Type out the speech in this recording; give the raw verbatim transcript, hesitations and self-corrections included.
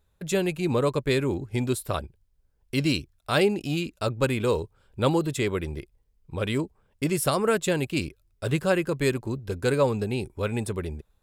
రాజ్యానికి మరొక పేరు హిందూస్థాన్, ఇది ఐన్ ఇ అక్బరిలో నమోదు చేయబడింది మరియు ఇది సామ్రాజ్యానికి అధికారిక పేరుకు దగ్గరగా ఉందని వర్ణించబడింది.